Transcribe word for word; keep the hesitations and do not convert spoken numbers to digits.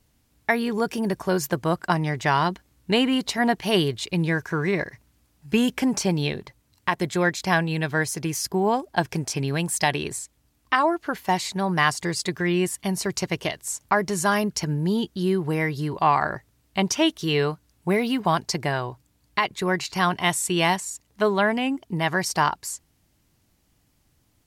Are you looking to close the book on your job? Maybe turn a page in your career? Be continued at the Georgetown University School of Continuing Studies. Our professional master's degrees and certificates are designed to meet you where you are and take you where you want to go. At Georgetown S C S, the learning never stops.